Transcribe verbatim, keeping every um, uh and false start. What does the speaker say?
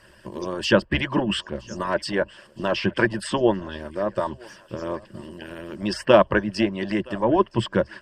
сейчас перегрузка на те наши традиционные, да, там, места проведения летнего отпуска,